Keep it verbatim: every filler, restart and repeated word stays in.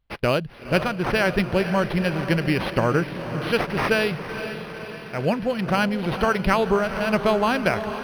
stud. That's not to say I think Blake Martinez is going to be a starter. It's just to say, at one point in time, he was a starting caliber N F L linebacker.